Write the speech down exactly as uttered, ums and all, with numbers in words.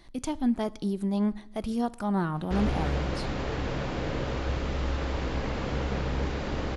It happened that evening that he had gone out on an errand.